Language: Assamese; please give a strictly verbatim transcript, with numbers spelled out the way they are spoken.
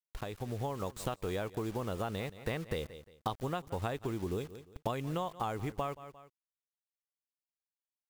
ঠাইসমূহৰ নক্সা তৈয়াৰ কৰিব নাজানে, তেন্তে আপোনাক সহায় কৰিবলৈ অন্য আৰ ভি পাৰ্ক